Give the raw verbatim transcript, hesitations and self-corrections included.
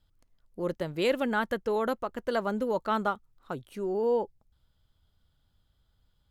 ஒருத்தன் வேர்வை நாத்தத்தோட பக்கத்துல வந்து உக்காந்தான், ஐயோ.